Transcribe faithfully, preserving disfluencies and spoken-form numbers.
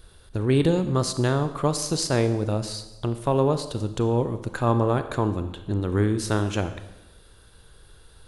The reader must now cross the Seine with us and follow us to the door of the Carmelite convent in the Rue Saint-Jacques.